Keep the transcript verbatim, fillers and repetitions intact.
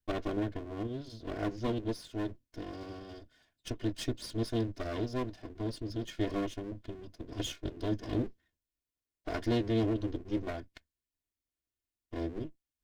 بعتبرها كموز، هتزود بس شوية شوكليت شيبس مثلا انت عايزها بتحبها، بس متزودش فيها اوي عشان ممكن متبقاش في الدايت اوي، فهتلاقي الدنيا برضه بتجيب معاك، فاهمني؟